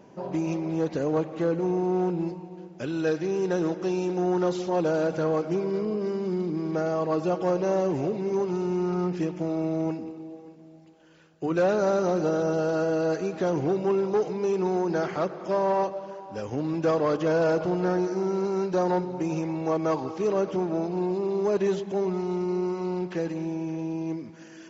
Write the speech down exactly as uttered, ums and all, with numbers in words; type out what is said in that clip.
ربهم يتوكلون الذين يقيمون الصلاة ومما رزقناهم ينفقون أولئك هم المؤمنون حقا لهم درجات عند ربهم ومغفرة ورزق كريم